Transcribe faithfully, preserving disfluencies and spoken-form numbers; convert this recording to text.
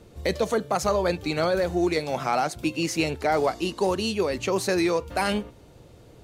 Esto fue el pasado veintinueve de julio en Ojalá Speakeasy en Cagua. Y corillo, el show se dio tan